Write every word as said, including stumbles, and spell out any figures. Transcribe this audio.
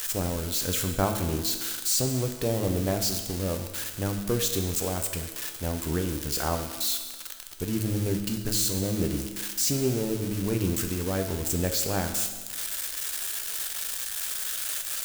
Flowers, as from balconies, some look down on the masses below, now bursting with laughter, now grave as owls. But even in their deepest solemnity, seeming only to be waiting for the arrival of the next laugh,